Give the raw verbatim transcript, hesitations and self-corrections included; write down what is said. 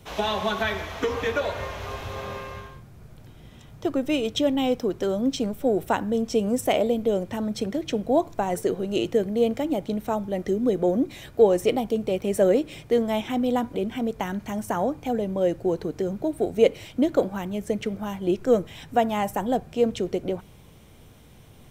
và hoàn thành đúng tiến độ. Thưa quý vị, trưa nay Thủ tướng Chính phủ Phạm Minh Chính sẽ lên đường thăm chính thức Trung Quốc và dự hội nghị thường niên các nhà tiên phong lần thứ mười bốn của Diễn đàn Kinh tế Thế giới từ ngày hai mươi lăm đến hai mươi tám tháng sáu theo lời mời của Thủ tướng Quốc vụ viện nước Cộng hòa Nhân dân Trung Hoa Lý Cường và nhà sáng lập kiêm Chủ tịch điều hành